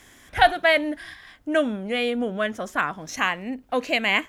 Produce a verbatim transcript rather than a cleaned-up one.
เธอจะเป็นหนุ่มในหมู่มวลสาวๆของฉันโอเคไหม